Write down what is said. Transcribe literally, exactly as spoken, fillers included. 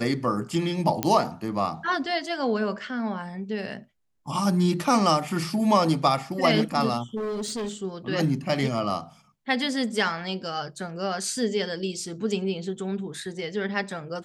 一本儿精灵宝钻》，对吧？啊，对，这个我有看完，对啊，你看了是书吗？你把书完对，是全看了？书是书，对，那你太厉害了。它就是讲那个整个世界的历史，不仅仅是中土世界，就是它整个